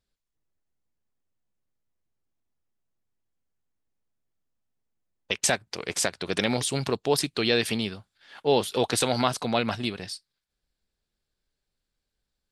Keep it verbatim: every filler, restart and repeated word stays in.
Exacto, exacto, que tenemos un propósito ya definido. O, o que somos más como almas libres.